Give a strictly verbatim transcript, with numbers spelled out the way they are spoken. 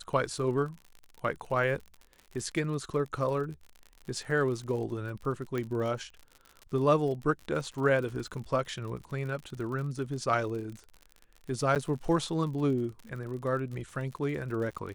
was quite sober, quite quiet. His skin was clear-colored. His hair was golden and perfectly brushed. The level brick-dust red of his complexion went clean up to the rims of his eyelids. His eyes were porcelain blue, and they regarded me frankly and directly.